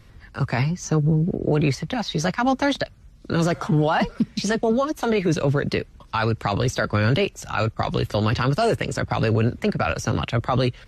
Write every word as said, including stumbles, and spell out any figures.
Okay, so what do you suggest? She's like, how about Thursday? And I was like, what? She's like, well, what would somebody who's over it do? I would probably start going on dates. I would probably fill my time with other things. I probably wouldn't think about it so much. I'd probably